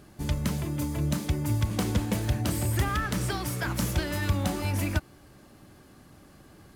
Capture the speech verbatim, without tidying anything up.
Strach zostaw z tyłu.